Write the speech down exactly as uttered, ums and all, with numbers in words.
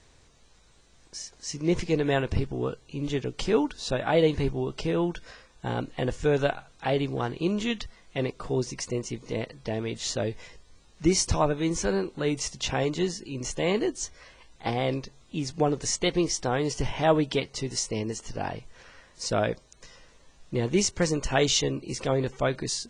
significant amount of people were injured or killed. So eighteen people were killed um, and a further eighty-one injured, and it caused extensive da damage. So this type of incident leads to changes in standards and is one of the stepping stones to how we get to the standards today. So now this presentation is going to focus